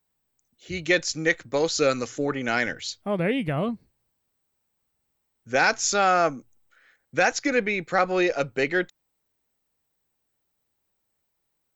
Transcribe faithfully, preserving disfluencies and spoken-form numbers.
he gets Nick Bosa and the forty-niners. Oh, there you go. That's um, that's going to be probably a bigger